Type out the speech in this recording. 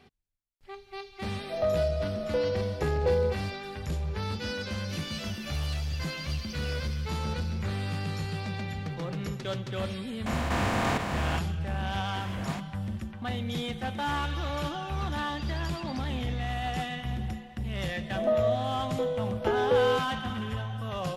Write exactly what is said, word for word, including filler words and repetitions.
คนจนจนยิ้มจางๆไม่มีสตางค์โทรางเจ้าไม่แลแค่จำลองต้องตาจำเลืองก็